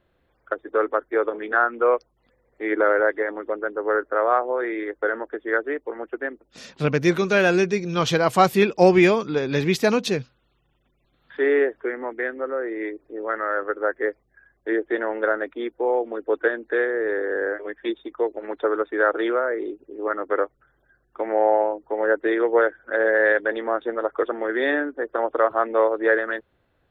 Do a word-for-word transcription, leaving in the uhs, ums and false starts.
casi todo el partido dominando, y la verdad que muy contento por el trabajo y esperemos que siga así por mucho tiempo. Repetir contra el Athletic no será fácil, obvio. ¿Les viste anoche? Sí, estuvimos viéndolo y, y bueno, es verdad que ellos tienen un gran equipo, muy potente, eh, muy físico, con mucha velocidad arriba y, y bueno, pero como como ya te digo, pues eh, venimos haciendo las cosas muy bien, estamos trabajando diariamente